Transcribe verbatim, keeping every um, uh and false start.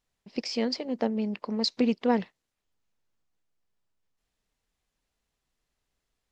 ficción, sino también como espiritual.